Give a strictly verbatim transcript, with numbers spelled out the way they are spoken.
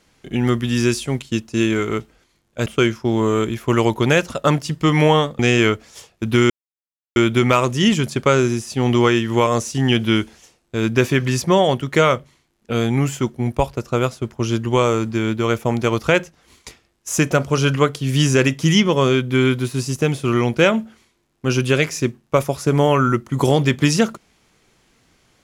une mobilisation qui était, euh, à ça il faut, euh, il faut le reconnaître, un petit peu moins euh, de, de, de mardi. Je ne sais pas si on doit y voir un signe de, euh, d'affaiblissement. En tout cas, euh, nous, ce qu'on porte à travers ce projet de loi de, de réforme des retraites, c'est un projet de loi qui vise à l'équilibre de, de ce système sur le long terme. Moi, je dirais que c'est pas forcément le plus grand des plaisirs.